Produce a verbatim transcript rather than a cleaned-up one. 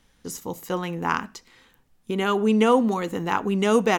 just fulfilling that. You know, we know more than that. We know better